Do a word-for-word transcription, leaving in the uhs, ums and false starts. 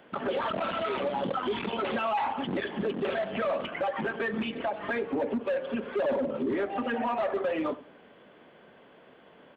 Tak żeby mi tak pękło, tutaj wszystko. Jest tutaj mowa tutaj, no.